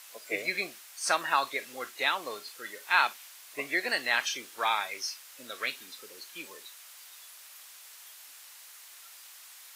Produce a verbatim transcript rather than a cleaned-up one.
Okay. If you can somehow get more downloads for your app, then you're going to naturally rise in the rankings for those keywords.